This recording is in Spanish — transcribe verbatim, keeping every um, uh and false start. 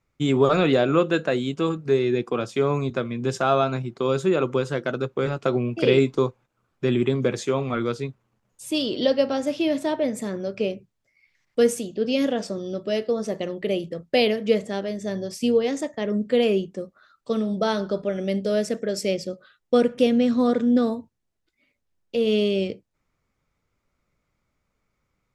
Y bueno, ya los detallitos de decoración y también de sábanas y todo eso ya lo puedes sacar después hasta con un Sí, crédito de libre inversión o algo así. sí, lo que pasa es que yo estaba pensando que, pues sí, tú tienes razón, no puede como sacar un crédito, pero yo estaba pensando, si voy a sacar un crédito con un banco, ponerme en todo ese proceso, ¿por qué mejor no? eh,